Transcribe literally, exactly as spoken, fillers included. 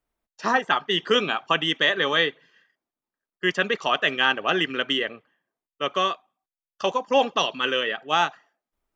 ใช่ สาม ปีครึ่งอะ พอดีเป๊ะเลยเว้ย คือฉันไปขอแต่งงานแบบว่าริมระเบียง แล้วก็ เขาก็โพร่งตอบมาเลยอะว่า